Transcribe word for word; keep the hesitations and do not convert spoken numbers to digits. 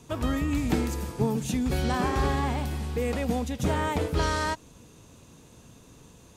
A breeze, won't you fly? Baby, won't you try and fly?